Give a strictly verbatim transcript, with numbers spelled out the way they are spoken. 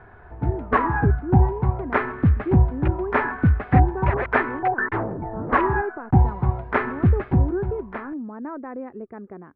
ᱫᱟᱲᱮᱭᱟᱜ ᱞᱮᱠᱟᱱ ᱠᱟᱱᱟ।